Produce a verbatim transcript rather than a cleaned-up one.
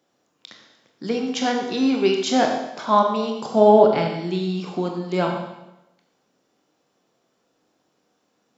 Lim Cherng Yih Richard Tommy Koh and Lee Hoon Leong